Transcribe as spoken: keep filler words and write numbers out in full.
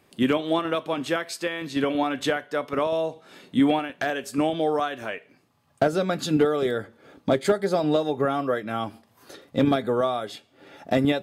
You don't want it up on jack stands. You don't want it jacked up at all. You want it at its normal ride height. As I mentioned earlier, my truck is on level ground right now in my garage, and yet